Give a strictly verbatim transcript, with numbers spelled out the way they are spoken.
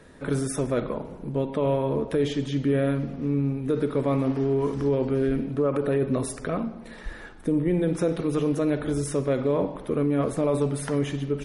kryzysowego, bo to tej siedzibie dedykowana byłoby, byłaby ta jednostka. W tym Gminnym Centrum Zarządzania Kryzysowego, które miało, znalazłoby swoją siedzibę